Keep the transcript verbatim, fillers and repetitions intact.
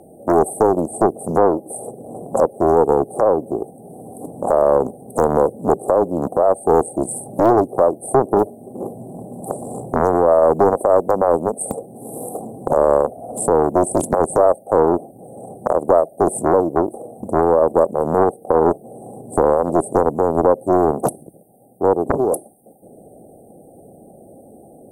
with thirty-six votes for the charger. Um, and the, the charging process is really quite simple. We are identified by magnets. Uh, so this is my south pole. I've got this labeled where I've got my north pole. So I'm just going to bring it up here and let it hit.